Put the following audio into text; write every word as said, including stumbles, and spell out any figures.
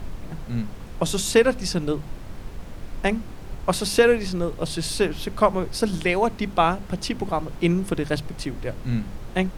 Mm. Og så sætter de sig ned. Ikke? Og så sætter de sig ned, og så, så, så, kommer, så laver de bare partiprogrammet inden for det respektive der. Mm. Ikke?